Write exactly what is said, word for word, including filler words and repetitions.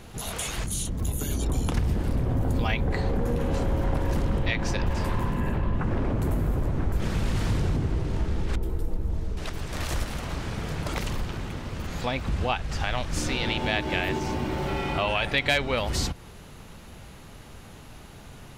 Options available. Blank. Exit. Blank what? I don't see any bad guys. Oh, I think I will.